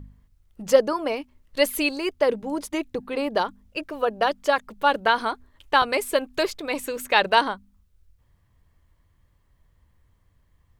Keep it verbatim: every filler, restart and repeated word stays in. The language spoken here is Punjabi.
ਜਦੋਂ ਮੈਂ ਰਸੀਲੇ ਤਰਬੂਜ ਦੇ ਟੁਕੜੇ ਦਾ ਇੱਕ ਵੱਡਾ ਚੱਕ ਭਰਦਾ ਹਾਂ ਤਾਂ ਮੈਂ ਸੰਤੁਸ਼ਟ ਮਹਿਸੂਸ ਕਰਦਾ ਹਾਂ।